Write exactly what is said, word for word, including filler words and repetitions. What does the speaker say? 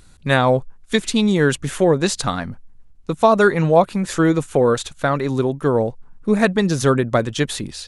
Now, fifteen years before this time, the father in walking through the forest found a little girl who had been deserted by the gypsies.